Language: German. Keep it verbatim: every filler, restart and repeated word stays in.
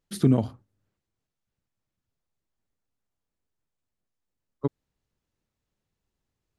du noch?